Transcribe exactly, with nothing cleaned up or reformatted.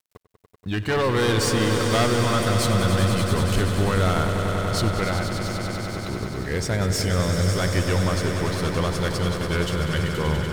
Yo quiero ver si va a haber una canción de México que pueda superar el futuro, porque esa canción es la que yo más he puesto de todas las elecciones que yo he hecho de México.